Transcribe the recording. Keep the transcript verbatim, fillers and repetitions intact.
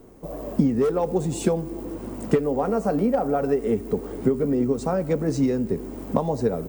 y de la oposición que no van a salir a hablar de esto, pero que me dijo, ¿sabe qué, presidente? Vamos a hacer algo.